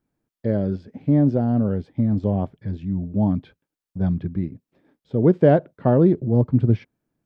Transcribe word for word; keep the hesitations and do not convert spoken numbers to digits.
as hands-on or as hands-off as you want them to be. So with that, Carly, welcome to the show.